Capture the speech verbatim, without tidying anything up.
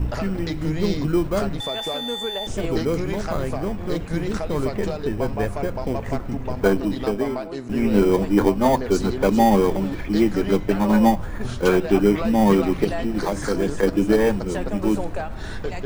Écurie globale personne ne veut lâcher de logement par exemple sur lequel ses adversaires sont critiques. Ben, vous savez, une environnante, notamment euh, Ronflier développe énormément euh, de logements euh, locatifs grâce à la B M au niveau